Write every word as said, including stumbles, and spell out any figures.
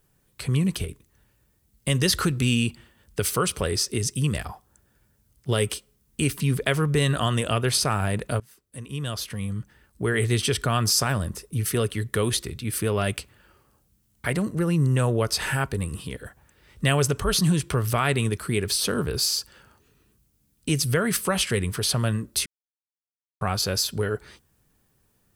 Communicate. And this could be the first place is email. Like if you've ever been on the other side of an email stream where it has just gone silent, you feel like you're ghosted. You feel like, I don't really know what's happening here. Now, as the person who's providing the creative service, it's very frustrating for someone to process where